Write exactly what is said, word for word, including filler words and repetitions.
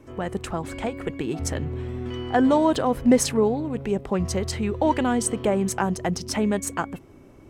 where the twelfth cake would be eaten. A Lord of Misrule would be appointed, who organised the games and entertainments at the